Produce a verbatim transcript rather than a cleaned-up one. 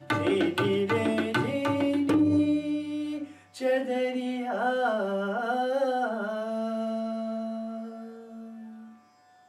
रे रे चदरिया।